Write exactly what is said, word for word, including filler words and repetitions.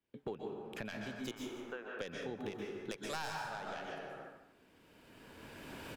ญี่ปุ่นขณะที่จีนซึ่งเป็นผู้ผลิตเหล็กกล้ารายใหญ่